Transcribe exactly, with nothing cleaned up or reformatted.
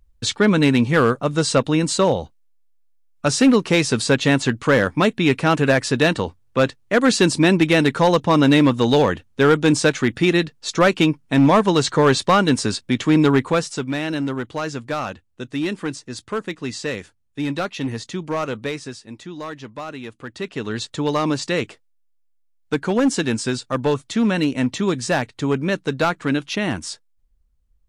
discriminating hearer of the suppliant soul. A single case of such answered prayer might be accounted accidental, but, ever since men began to call upon the name of the Lord, there have been such repeated, striking, and marvelous correspondences between the requests of man and the replies of God, that the inference is perfectly safe. The induction has too broad a basis and too large a body of particulars to allow mistake. The coincidences are both too many and too exact to admit the doctrine of chance.